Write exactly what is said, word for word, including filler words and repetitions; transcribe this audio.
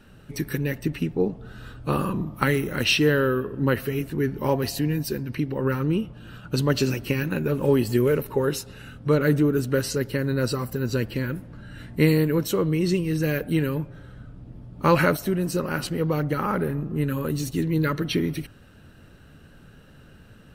To connect to people. Um, I, I share my faith with all my students and the people around me as much as I can. I don't always do it, of course, but I do it as best as I can and as often as I can. And what's so amazing is that, you know, I'll have students that ask me about God, and, you know, it just gives me an opportunity to